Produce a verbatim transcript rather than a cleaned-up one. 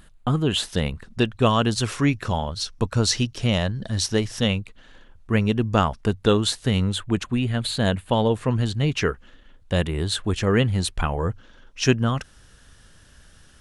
Others think that God is a free cause because he can, as they think, bring it about that those things which we have said follow from his nature, that is, which are in his power, should not